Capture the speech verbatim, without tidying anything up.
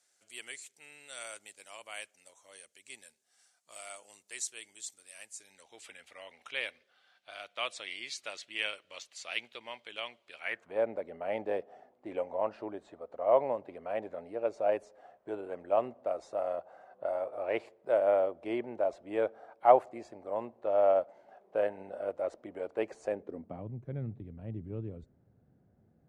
Wir möchten äh, mit den Arbeiten noch heuer beginnen. Äh, und deswegen müssen wir die einzelnen noch offenen Fragen klären. Äh, Tatsache ist, dass wir, was das Eigentum anbelangt, bereit wären, der Gemeinde die Longan-Schule zu übertragen und die Gemeinde dann ihrerseits würde dem Land das äh, äh, Recht äh, geben, dass wir auf diesem Grund äh, den, äh, das Bibliothekszentrum bauen können und die Gemeinde würde als